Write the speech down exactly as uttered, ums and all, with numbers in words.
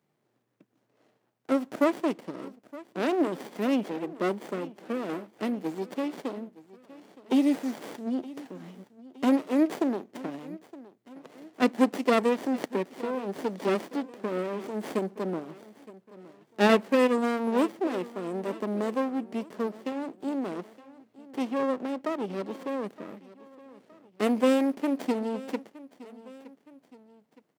Of course I can. I'm no stranger to bedside prayer and visitation. It is a sweet time, an intimate time. I put together some scripture and suggested prayers and sent them off. I prayed along with my friend that the mother would be coherent enough to hear what my buddy had to say with her, and then continued to